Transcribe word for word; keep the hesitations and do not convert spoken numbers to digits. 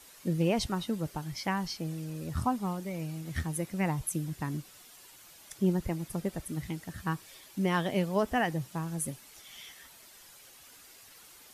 ויש משהו בפרשה שיכול מאוד לחזק ולהעצים אותנו. אם אתם מוצאות את עצמכם ככה מערערות על הדבר הזה.